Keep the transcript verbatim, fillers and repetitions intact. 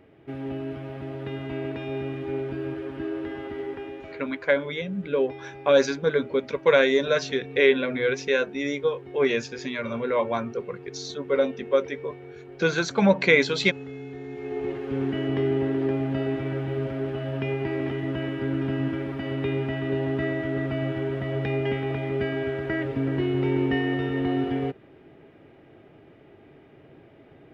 Que no me cae muy bien, lo, a veces me lo encuentro por ahí en la, en la universidad y digo, oye, ese señor no me lo aguanto porque es súper antipático. Entonces como que eso siempre...